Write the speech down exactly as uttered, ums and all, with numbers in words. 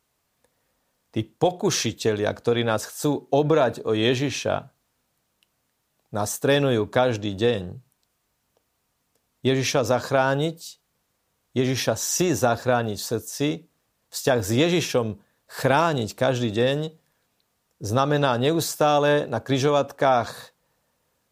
Tí pokušitelia, ktorí nás chcú obrať o Ježiša, nás trénujú každý deň. Ježiša zachrániť, Ježiša si zachrániť v srdci, vzťah s Ježišom chrániť každý deň, znamená neustále na križovatkách